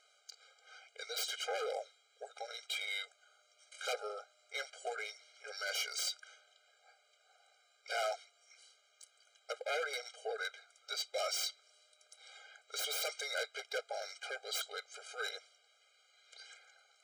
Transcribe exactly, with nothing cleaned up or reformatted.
In this tutorial, we're going to cover importing your meshes. Now, I've already imported this bus. This was something I picked up on TurboSquid for free.